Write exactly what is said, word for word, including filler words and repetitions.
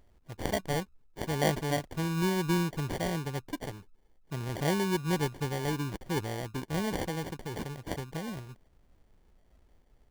The trapper, Sir Lancelot, came near being confirmed in a kitchen, and was only admitted to the lady's table at the earnest solicitation of Sir Gawain.